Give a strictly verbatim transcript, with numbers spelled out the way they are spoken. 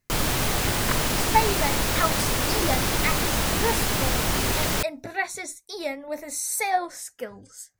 Faven helps Ian act impressive and impresses Ian with his sales skills.